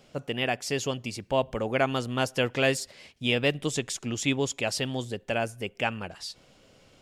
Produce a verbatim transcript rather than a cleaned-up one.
a tener acceso anticipado a programas masterclass y eventos exclusivos que hacemos detrás de cámaras.